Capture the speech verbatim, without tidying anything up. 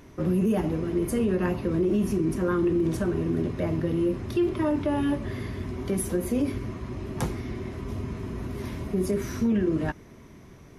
भइदिहाल्यो भने चाहिँ यो राख्यो भने इजी हुन्छ, लाउन मिल्छ भनेर मैले प्याक गरेँ क्युट एउटा। त्यसपछि यो चाहिँ फुल लुगा